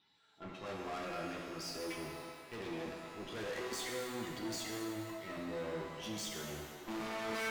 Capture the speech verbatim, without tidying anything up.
I'm playing live, I make a mistake of hitting it. We play the A string, the D string, and the G string.